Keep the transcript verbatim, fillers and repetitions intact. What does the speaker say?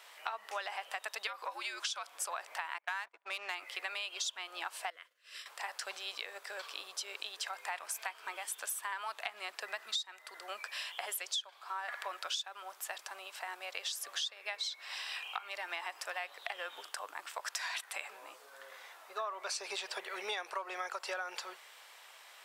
abból lehet, tehát hogy ahogy ők satszolták, itt mindenki, de mégis mennyi a fele. Tehát, hogy így, ők, ők így, így határozták meg ezt a számot, ennél többet mi sem tudunk, ehhez egy sokkal pontosabb módszertani felmérés szükséges, ami remélhetőleg előbb-utóbb meg fog történni. Még arról beszél kicsit, hogy, hogy milyen problémákat jelent, hogy